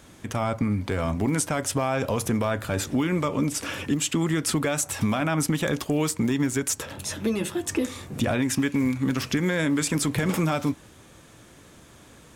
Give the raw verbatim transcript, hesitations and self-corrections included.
Kandidaten der Bundestagswahl aus dem Wahlkreis Ulm bei uns im Studio zu Gast. Mein Name ist Michael Trost, neben mir sitzt Sabine Fratzke, die allerdings mit, mit der Stimme ein bisschen zu kämpfen hat. Und